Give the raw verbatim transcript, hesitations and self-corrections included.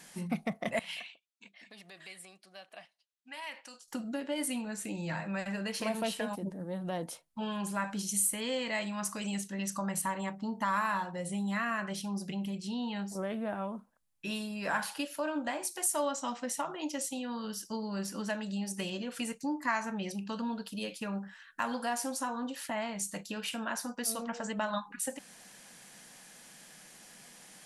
Os bebezinhos tudo atrás. Né? Tudo, tudo bebezinho, assim. Ai, mas eu deixei Mas no faz chão sentido, é verdade. uns lápis de cera e umas coisinhas para eles começarem a pintar, desenhar, deixei uns brinquedinhos. Legal. E acho que foram dez pessoas só, foi somente assim os, os, os amiguinhos dele. Eu fiz aqui em casa mesmo. Todo mundo queria que eu alugasse um salão de festa, que eu chamasse uma pessoa para fazer Hum, balão para